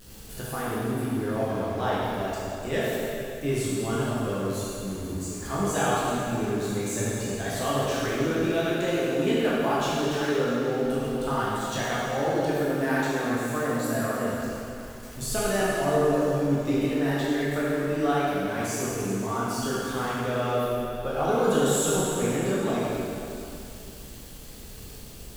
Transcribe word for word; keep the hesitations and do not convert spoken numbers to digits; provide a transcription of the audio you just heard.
to find a movie we're all going to like, but If is one of those movies. It comes out in theaters May seventeenth. I saw the trailer the other day, and we ended up watching the trailer multiple times to check out all the different imaginary friends that are in it. Some of them are what you would think an imaginary friend would be like, a nice looking monster kind of, but other ones are so random, like